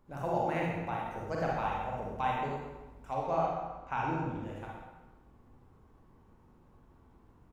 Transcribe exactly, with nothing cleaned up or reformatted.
แล้วเขาบอกแม่ผมไปผมก็จะไปพอผมไปปุ๊บเขาก็พาลูกหนีเลยครับ